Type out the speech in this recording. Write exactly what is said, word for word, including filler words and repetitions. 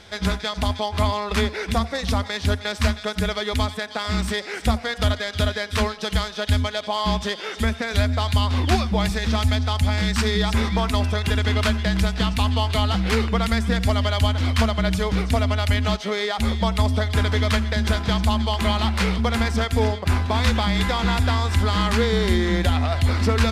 Je tiens pas mon galerie, ça fait jamais je ne sais que tu le veuilles pas c'est ainsi. Ça fait de la dent, de la dent, soul, je viens, je n'aime le party. Mais c'est lève ta main, oh boy c'est jamais ta princi. Mon nom c'est de big bend, je tiens pas mon galerie. But I say follow me the one, follow me the two, follow me the me no tree. Mon nom c'est de big bend, je tiens pas mon galerie. But I say boom, bye bye dans la dance floor.